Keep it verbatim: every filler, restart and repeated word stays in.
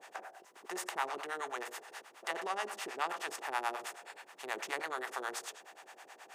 this calendar with deadlines should not just have, you know, January first,